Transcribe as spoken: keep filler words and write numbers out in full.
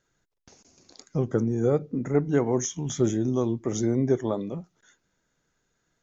El candidat rep llavors el segell del president d'Irlanda.